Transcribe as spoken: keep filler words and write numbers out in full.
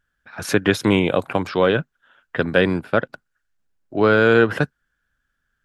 حسيت جسمي أضخم شوية، كان باين الفرق. وخدت